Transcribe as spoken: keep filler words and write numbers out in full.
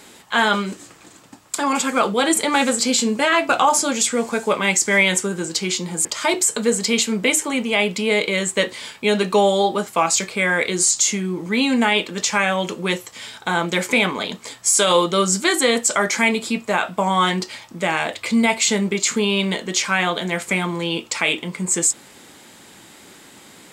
Um, I want to talk about what is in my visitation bag, but also just real quick what my experience with visitation has. Types of visitation, basically the idea is that, you know, the goal with foster care is to reunite the child with um, their family. So those visits are trying to keep that bond, that connection between the child and their family tight and consistent.